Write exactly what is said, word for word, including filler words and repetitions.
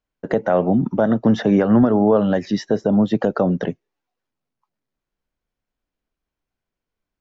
Aquest àlbum van aconseguir el número u en les llistes de música country.